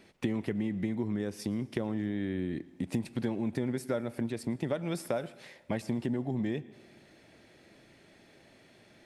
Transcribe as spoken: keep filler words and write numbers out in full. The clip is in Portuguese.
Tem um que é bem, bem gourmet, assim, que é onde... E tem, tipo, tem, um, tem universidade na frente, assim, tem vários universitários, mas tem um que é meio gourmet.